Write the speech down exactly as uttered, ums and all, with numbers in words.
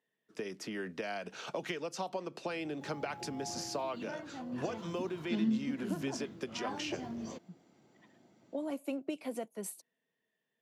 birthday to your dad. Okay, let's hop on the plane and come back to Mississauga. What motivated you to visit the Junction? Well, I think because at this